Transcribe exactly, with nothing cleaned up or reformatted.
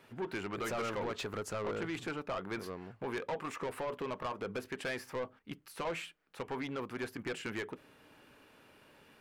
buty, żeby dojść do szkoły. Błocie wracały. Oczywiście, że tak, więc mówię, oprócz komfortu naprawdę bezpieczeństwo i coś, co powinno w dwudziestym pierwszym wieku